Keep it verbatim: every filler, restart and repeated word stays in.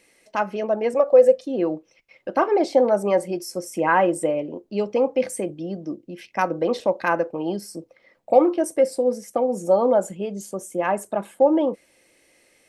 Tá vendo a mesma coisa que eu. Eu tava mexendo nas minhas redes sociais, Ellen, e eu tenho percebido e ficado bem chocada com isso, como que as pessoas estão usando as redes sociais para fomentar